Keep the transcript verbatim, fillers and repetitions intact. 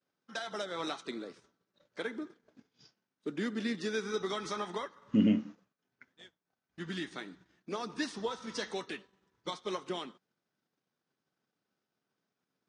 die but have everlasting life. Correct, brother? So do you believe Jesus is the begotten Son of God? Mm-hmm. You believe, fine. Now this verse which I quoted, Gospel of John,